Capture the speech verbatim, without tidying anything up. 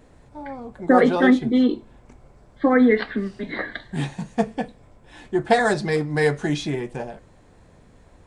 Oh, congratulations. So it's going to be four years from now. Your parents may may appreciate that.